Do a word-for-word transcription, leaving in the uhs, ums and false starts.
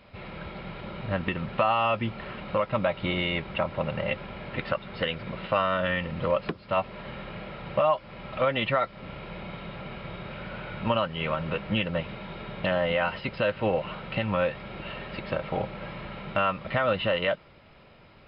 Had a bit of a barbie. Thought I'd come back here, jump on the net, fix up some settings on my phone and do all that sort of stuff. Well, I got a new truck. Well, not a new one, but new to me. A uh, six oh four, Kenworth six oh four. Um, I can't really show you yet.